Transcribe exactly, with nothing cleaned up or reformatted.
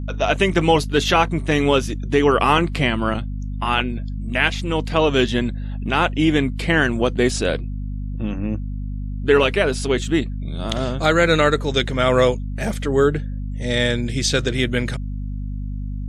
I think the most, the shocking thing was they were on camera, on national television, not even caring what they said. Mm-hmm. They're like, yeah, this is the way it should be. Uh, I read an article that Kamau wrote afterward, and he said that he had been